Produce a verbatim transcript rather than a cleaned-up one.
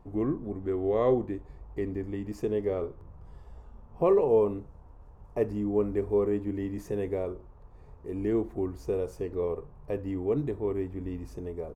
ngol ɓurɓe wawde e nder leydi Sénégal. Hol on adi wonde hoorejo leydi Sénégal? E Léopold Sédar Senghor adi wonde hoorejo leydi Sénégal.